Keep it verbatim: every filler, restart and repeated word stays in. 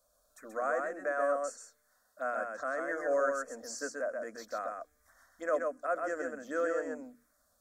to ride and bounce, uh, time your horse, and sit that big stop. You know, I've given a jillion